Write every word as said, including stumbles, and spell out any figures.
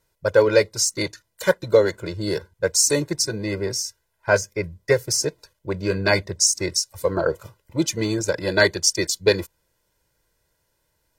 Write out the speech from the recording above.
But I would like to state categorically here that Saint Kitts and Nevis has a deficit with the United States of America, which means that the United States benefits